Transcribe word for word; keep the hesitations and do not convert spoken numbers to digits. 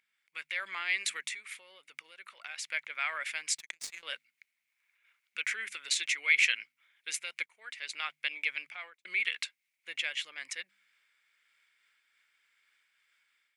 but their minds were too full of the political aspect of our offense to conceal it. The truth of the situation is that the court has not been given power to meet it, the judge lamented.